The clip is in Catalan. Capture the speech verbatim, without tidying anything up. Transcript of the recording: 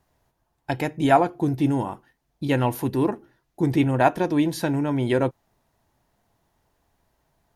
Aquest diàleg continua i, en el futur, continuarà traduint-se en una millora